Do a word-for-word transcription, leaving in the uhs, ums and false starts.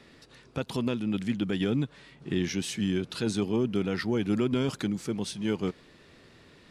patronale de notre ville de Bayonne. Et je suis très heureux de la joie et de l'honneur que nous fait Monseigneur